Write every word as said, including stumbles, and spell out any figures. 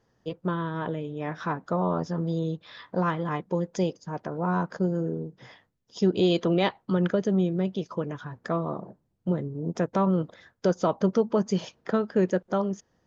เอฟมา อะไรอย่างเงี้ยค่ะ ก็จะมีหลาย ๆ พรอเจกต์ค่ะ แต่ว่าคือ คิว เอ ตรงเนี้ยมันก็จะมีไม่กี่คนน่ะค่ะ ก็เหมือนจะต้องตรวจสอบทุก ๆ พรอเจกต์ ก็คือจะต้อง